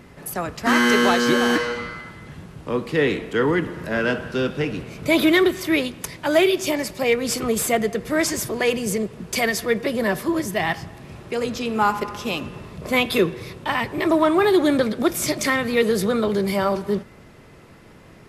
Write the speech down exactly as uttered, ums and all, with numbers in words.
So attractive, why should I? Okay, Durward, uh, that's uh, Peggy. Thank you. Number three, a lady tennis player recently said that the purses for ladies in tennis weren't big enough. Who is that? Billie Jean Moffat King. Thank you. Uh, number one, when are the Wimbledon, what time of the year is Wimbledon held? The